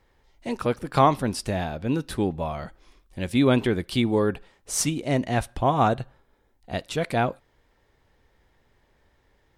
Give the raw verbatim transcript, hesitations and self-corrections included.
and click the Conference tab in the toolbar. And if you enter the keyword C N F Pod at checkout,